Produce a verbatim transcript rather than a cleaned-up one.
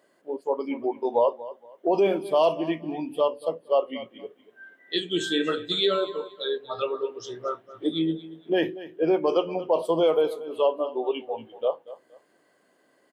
ਉਸ ਆਰਡਰ ਦੀ ਵੋਟ ਤੋਂ ਬਾਅਦ ਉਹਦੇ ਅਨੁਸਾਰ ਜਿਹੜੀ ਕਾਨੂੰਨ ਅਨੁਸਾਰ ਸਖਤ ਕਾਰਵਾਈ ਕੀਤੀ ਜਾਏਗੀ। ਇਹ ਕੋਈ ਸਟੇਟਮੈਂਟ ਦਿੱਤੀ ਮਤਲਬ ਵੱਲੋਂ ਕੋਈ ਸਟੇਟਮੈਂਟ ਨਹੀਂ, ਇਹਦੇ ਬਦਲ ਨੂੰ ਪਰਸੋਂ ਦੇ ਐਸਐਸਪੀ ਸਾਹਿਬ ਨਾਲ ਦੋ ਵਾਰੀ ਫੋਨ ਕੀਤਾ